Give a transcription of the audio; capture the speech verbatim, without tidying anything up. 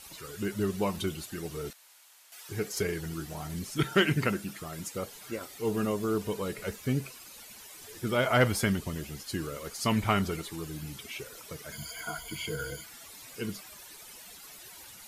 right? They, they would love to just be able to hit save and rewind and kind of keep trying stuff yeah. over and over. But like, I think, because I, I have the same inclinations too, right? Like sometimes I just really need to share it. Like I have to share it. And it's,